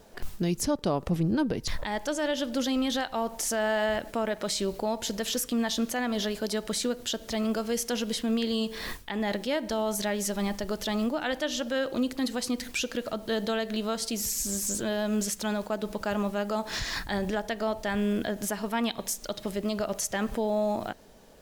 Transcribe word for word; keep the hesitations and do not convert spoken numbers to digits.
No i co to powinno być? To zależy w dużej mierze od pory posiłku. Przede wszystkim naszym celem, jeżeli chodzi o posiłek przedtreningowy, jest to, żebyśmy mieli energię do zrealizowania tego treningu, ale też, żeby uniknąć właśnie tych przykrych dolegliwości z, z, ze strony układu pokarmowego. Dlatego ten zachowanie od, odpowiedniego odstępu